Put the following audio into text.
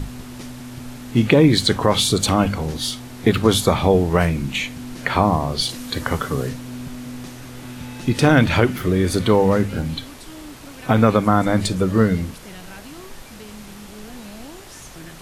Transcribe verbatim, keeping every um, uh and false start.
He gazed across the titles. It was the whole range, cars to cookery. He turned hopefully as the door opened. Another man entered the room.